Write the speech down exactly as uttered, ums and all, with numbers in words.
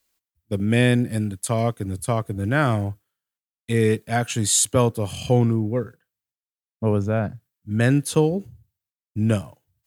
the men and the talk and the talk and the now, it actually spelt a whole new word. What was that? Mental no.